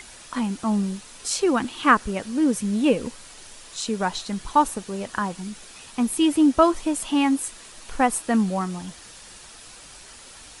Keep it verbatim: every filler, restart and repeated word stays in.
I am only too unhappy at losing you." She rushed impulsively at Ivan, and seizing both his hands, pressed them warmly.